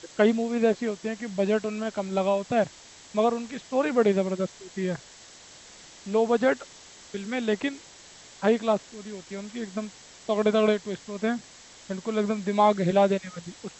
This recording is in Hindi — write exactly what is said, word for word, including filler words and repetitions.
कई मूवीज ऐसी होती हैं कि बजट उनमें कम लगा होता है मगर उनकी स्टोरी बड़ी ज़बरदस्त होती है। लो बजट फिल्में लेकिन हाई क्लास स्टोरी होती है उनकी, एकदम तगड़े तगड़े ट्विस्ट होते हैं, बिल्कुल एकदम दिमाग हिला देने वाली। उस